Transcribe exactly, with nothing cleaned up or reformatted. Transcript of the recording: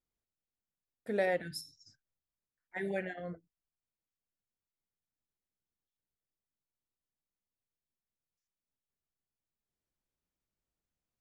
Claro. s- Ay, buena onda.